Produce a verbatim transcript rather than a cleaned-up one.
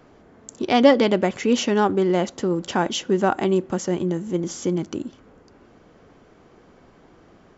He added that the battery should not be left to charge without any person in the vicinity.